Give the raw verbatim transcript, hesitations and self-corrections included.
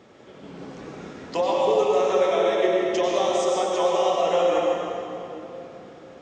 तो आपको अंदाजा लगाना है कि चौदह सवा चौदह अरब